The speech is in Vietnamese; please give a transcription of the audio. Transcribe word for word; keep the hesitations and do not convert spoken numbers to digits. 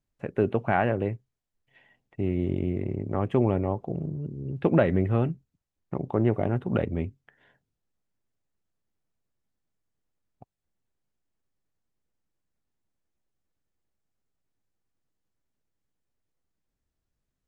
sẽ từ tốt khá trở lên. Thì nói chung là nó cũng thúc đẩy mình hơn, nó cũng có nhiều cái nó thúc đẩy mình.